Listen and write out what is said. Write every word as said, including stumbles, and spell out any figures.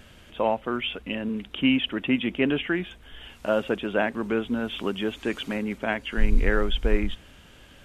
offers in key strategic industries uh, such as agribusiness, logistics, manufacturing, aerospace,